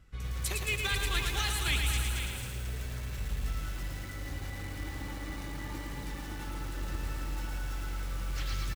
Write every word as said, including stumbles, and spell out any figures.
Take me back to my classmates!